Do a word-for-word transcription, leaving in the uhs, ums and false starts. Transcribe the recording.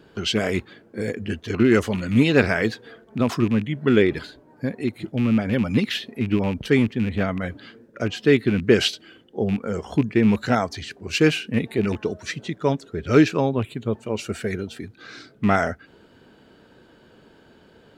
zij uh, de terreur van de meerderheid, dan voel ik me diep beledigd. He, ik ondermijn helemaal niks. Ik doe al tweeëntwintig jaar mijn uitstekende best om een uh, goed democratisch proces. He, ik ken ook de oppositiekant. Ik weet heus wel dat je dat wel eens vervelend vindt. Maar